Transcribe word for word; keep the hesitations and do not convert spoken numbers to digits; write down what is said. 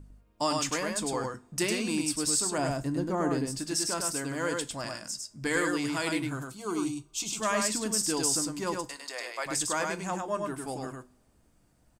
On Trantor, Day meets with Sereth in the gardens to discuss their marriage plans. Barely hiding her fury, she tries to instill some guilt in Day by describing how wonderful her